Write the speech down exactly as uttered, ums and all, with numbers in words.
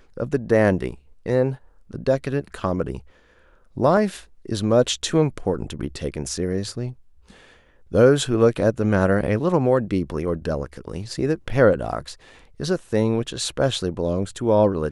of the dandy in the decadent comedy. Life is much too important to be taken seriously. Those who look at the matter a little more deeply or delicately see that paradox is a thing which especially belongs to all religions.